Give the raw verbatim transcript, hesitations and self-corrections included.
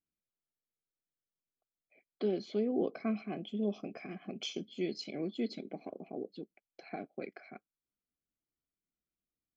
对，所以我看韩剧就很看很吃剧情，如果剧情不好的话，我就不太会看。